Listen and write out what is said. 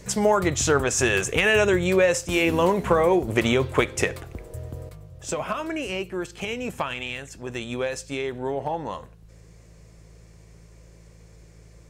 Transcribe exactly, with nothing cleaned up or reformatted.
mortgage services, and another U S D A Loan Pro video quick tip. So how many acres can you finance with a U S D A rural home loan?